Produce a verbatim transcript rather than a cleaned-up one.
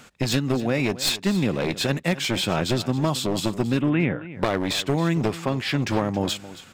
is in the way it stimulates and exercises the muscles of the middle ear by restoring the function to our most